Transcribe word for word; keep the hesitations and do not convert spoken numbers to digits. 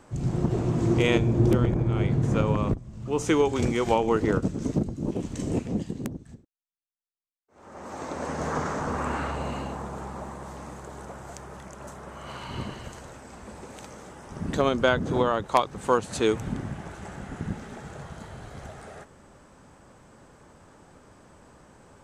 and during the night. So uh, we'll see what we can get while we're here. Coming back to where I caught the first two.